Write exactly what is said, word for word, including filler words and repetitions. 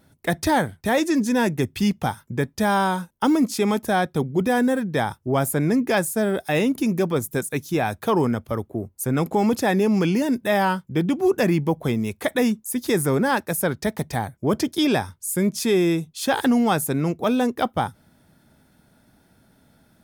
Qatar ta yi jinjina ga FIFA da ta amince mata ta gudanar da wasannin gasar a yankin Gabas ta Tsakiya a karo na farko, sannan kuma mutane miliyan ɗaya da dubu ɗari bakwai ne kaɗai suke zaune a ƙasar ta Qatar. Wataƙila sun ce sha'anin wasannin ƙwallon ƙafa